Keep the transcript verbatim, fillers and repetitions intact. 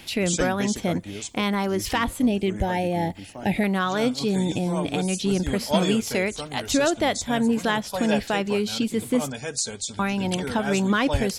in Burlington, and I was fascinated by uh, her knowledge in, in energy and personal research. Throughout that time, these last twenty-five years, she's assisted in exploring and uncovering my personal